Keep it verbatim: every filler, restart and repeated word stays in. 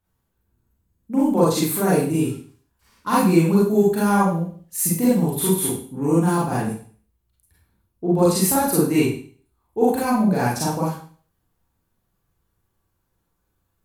N'ụbọchị Fraịde, a ga-enwekwa oke anwụ site n'ụtụtụ ruo n'abalị. Ụbọchị Satọde, oke anwụ ga-achakwa.